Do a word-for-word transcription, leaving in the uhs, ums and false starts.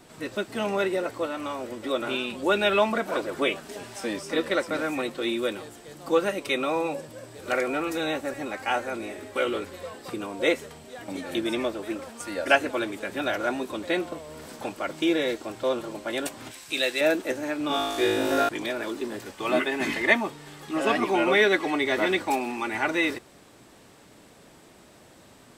Después que uno muere ya las cosas no funcionan. Y bueno el hombre, pero se fue. Sí, sí, Creo que las sí. cosas es bonito. Y bueno, cosas de que no, la reunión no debe hacerse en la casa ni en el pueblo, sino donde es. Y, y vinimos a su finca. Sí, Gracias por la invitación, la verdad muy contento. Compartir eh, con todos nuestros compañeros. Y la idea es hacer no la primera, la última, que todas las veces nos integremos. Nosotros como medios de comunicación y como manejar de...